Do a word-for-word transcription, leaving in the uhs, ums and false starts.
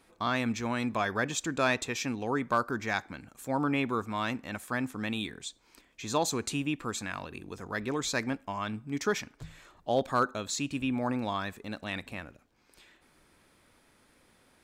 I am joined by registered dietitian Lori Barker-Jackman, a former neighbor of mine and a friend for many years. She's also a T V personality with a regular segment on nutrition, all part of C T V Morning Live in Atlantic Canada.